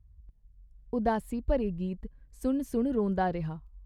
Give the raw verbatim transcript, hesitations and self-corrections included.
ਉਦਾਸੀ ਭਰੇ ਗੀਤ ਸੁਣ ਸੁਣ ਰੋਂਦਾ ਰਿਹਾ.